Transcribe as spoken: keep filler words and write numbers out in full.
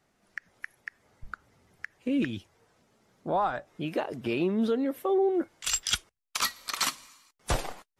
Hey. What? You got games on your phone?